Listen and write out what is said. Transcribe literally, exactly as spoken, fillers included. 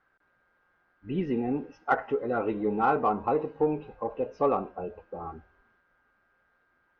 Wiesingen ist aktueller Regionalbahn-Haltepunkt auf der Zollernalbbahn.